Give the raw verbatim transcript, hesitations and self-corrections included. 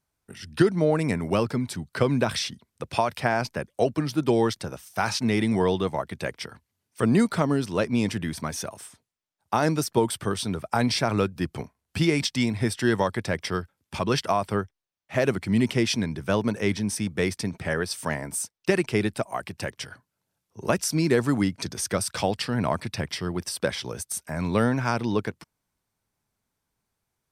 Good morning and welcome to Comme d'Archi, the podcast that opens the doors to the fascinating world of architecture. For newcomers, let me introduce myself. I'm the spokesperson of Anne-Charlotte Despont, P H D in History of Architecture, published author, head of a communication and development agency based in Paris, France, dedicated to architecture. Let's meet every week to discuss culture and architecture with specialists and learn how to look at